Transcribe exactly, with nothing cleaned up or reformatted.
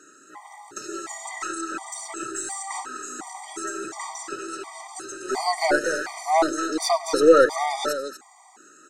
Okay. Alright, something's work. Alright, let's